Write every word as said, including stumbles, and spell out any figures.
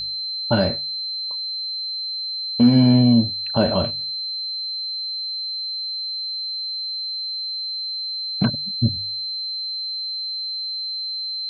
はい。うーん。はいはい。うん。